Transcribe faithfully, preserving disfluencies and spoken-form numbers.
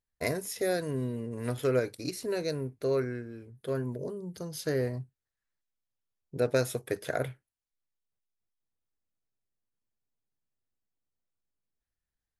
Violencia en- no solo aquí, sino que en todo el, todo el mundo, entonces da para sospechar.